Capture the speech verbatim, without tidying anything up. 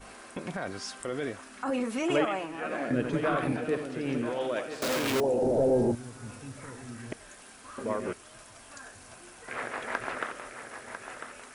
Yeah, just for the video. Oh, you're videoing. The two thousand fifteen Rolex Barber.